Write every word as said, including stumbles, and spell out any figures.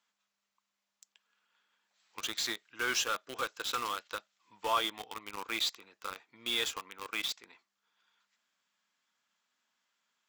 On siksi löysää puhetta sanoa, että vaimo on minun ristini tai mies on minun ristini.